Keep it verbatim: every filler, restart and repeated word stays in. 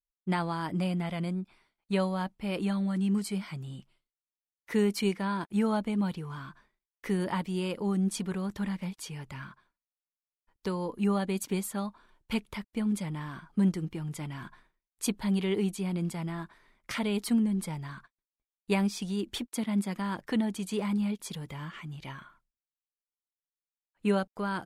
나와 내 나라는 여호와 앞에 영원히 무죄하니 그 죄가 요압의 머리와 그 아비의 온 집으로 돌아갈지어다. 또 요압의 집에서 백탁병자나 문둥병자나 지팡이를 의지하는 자나 칼에 죽는 자나 양식이 핍절한 자가 끊어지지 아니할지로다 하니라. 요압과